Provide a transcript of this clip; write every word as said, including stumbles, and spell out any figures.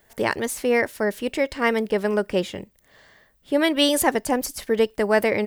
the atmosphere for a future time and given location. Human beings have attempted to predict the weather in